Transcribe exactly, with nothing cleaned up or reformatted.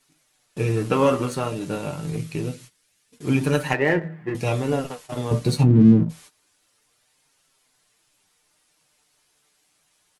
إيه، ده برضه سهل ده يعني كده. قول لي ثلاث حاجات بتعملها لما بتصحى من النوم.